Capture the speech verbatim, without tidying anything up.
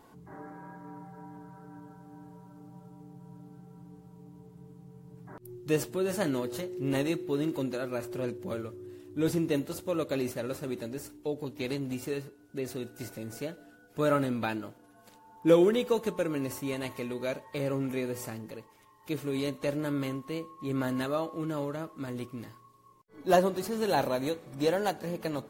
Después de esa noche, nadie pudo encontrar rastro del pueblo. Los intentos por localizar a los habitantes o cualquier indicio de, de su existencia fueron en vano. Lo único que permanecía en aquel lugar era un río de sangre, que fluía eternamente y emanaba una aura maligna. Las noticias de la radio dieron la trágica not-